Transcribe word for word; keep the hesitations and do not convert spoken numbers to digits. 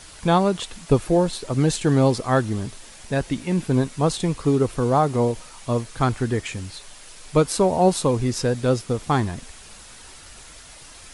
acknowledged the force of Mister Mill's argument that the infinite must include a farrago of contradictions. But so also, he said, does the finite.